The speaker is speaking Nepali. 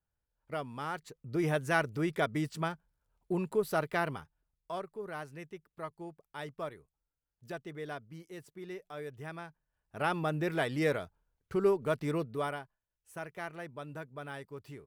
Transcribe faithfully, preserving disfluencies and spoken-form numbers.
र मार्च दुई हजार दुईका बिचमा उनको सरकारमा अर्को राजनीतिक प्रकोप आइपऱ्यो जतिबेला बिएचपीले अयोध्यामा राम मन्दिरलाई लिएर ठुलो गतिरोधद्वारा सरकारलाई बन्धक बनाएको थियो।